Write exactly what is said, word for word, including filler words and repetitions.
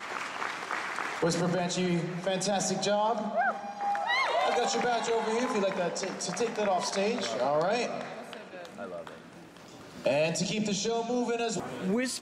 Whisper Banshee, fantastic job. I got your badge over here if you'd like that to, to take that off stage. All right. I love it. And to keep the show moving as Whisper